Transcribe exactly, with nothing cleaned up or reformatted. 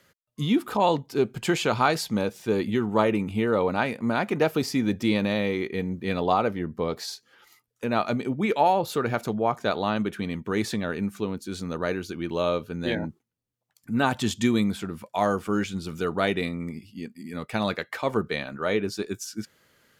You've called uh, Patricia Highsmith uh, your writing hero, and I, I mean, I can definitely see the D N A in in a lot of your books. And I, I mean, we all sort of have to walk that line between embracing our influences and the writers that we love, and then yeah. not just doing sort of our versions of their writing, you, you know, kind of like a cover band, right? It's it's, it's